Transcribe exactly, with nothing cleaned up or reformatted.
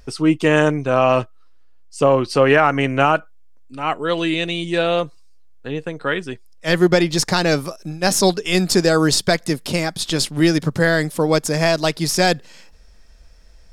this weekend. Uh, so so yeah, I mean, not not really any uh, anything crazy. Everybody just kind of nestled into their respective camps, just really preparing for what's ahead. Like you said,